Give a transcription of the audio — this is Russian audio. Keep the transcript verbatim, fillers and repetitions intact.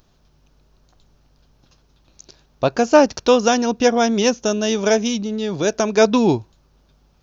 показать кто занял первое место на евровидении в этом году